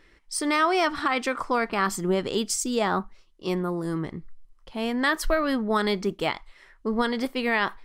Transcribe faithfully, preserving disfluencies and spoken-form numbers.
So now we have hydrochloric acid. We have H C l in the lumen. Okay, and that's where we wanted to get. We wanted to figure out